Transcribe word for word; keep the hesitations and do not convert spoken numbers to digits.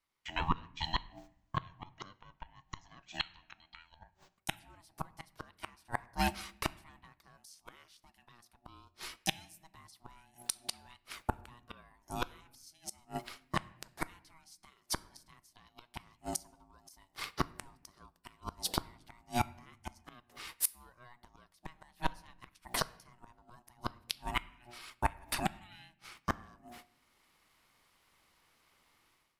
support this podcast directly, patreon.com slash thinkinbasketball is the best way to do it. We've got our live season proprietary stats, all the stats that I look at, and some of the ones that I built to help analyze players during the year. That is up for Earned Looks members. We also have extra content. We have a monthly live Q and A. We have a community. Um,